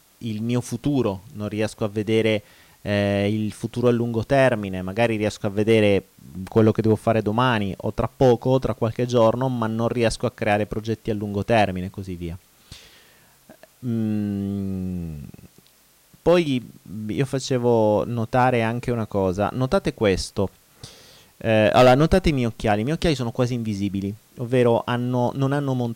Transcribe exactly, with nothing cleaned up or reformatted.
il mio futuro, non riesco a vedere eh, il futuro a lungo termine, magari riesco a vedere quello che devo fare domani o tra poco o tra qualche giorno, ma non riesco a creare progetti a lungo termine e così via. Mm, poi io facevo notare anche una cosa, notate questo, eh, allora notate i miei occhiali, i miei occhiali sono quasi invisibili, ovvero hanno, non hanno